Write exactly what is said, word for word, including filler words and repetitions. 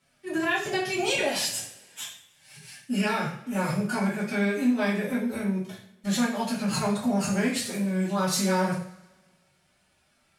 Draag je dat kind niet recht? Ja, ja, hoe kan ik het uh, inleiden? En, en we zijn altijd een groot koor geweest. In de laatste jaren